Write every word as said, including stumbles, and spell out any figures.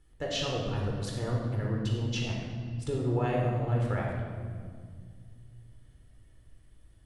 That shuttle pilot was found in a routine check, stowed away on a life raft.